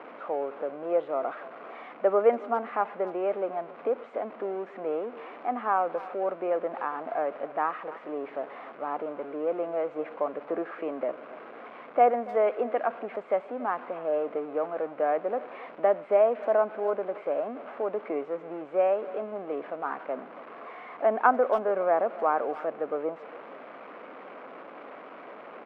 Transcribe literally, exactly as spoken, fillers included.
school te meer zorg. De bewindsman gaf de leerlingen tips en tools mee en haalde voorbeelden aan uit het dagelijks leven waarin de leerlingen zich konden terugvinden. Tijdens de interactieve sessie maakte hij de jongeren duidelijk dat zij verantwoordelijk zijn voor de keuzes die zij in hun leven maken. Een ander onderwerp waarover de bewindsman